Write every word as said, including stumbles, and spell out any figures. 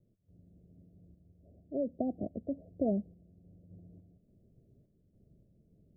Ой, папа, это что?